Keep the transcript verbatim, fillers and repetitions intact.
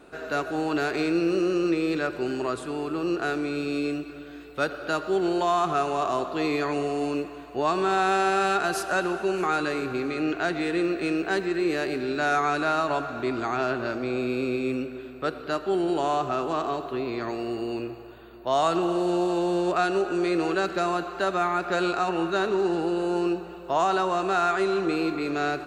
تتقون إني لكم رسول أمين فاتقوا الله وأطيعون وما أسألكم عليه من أجر إن أجري إلا على رب العالمين فاتقوا الله وأطيعون قالوا أنؤمن لك واتبعك الأرذلون قال وما علمي بما